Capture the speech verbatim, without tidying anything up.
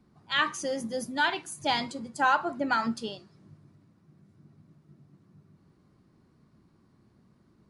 Access does not extend to the top of the mountain.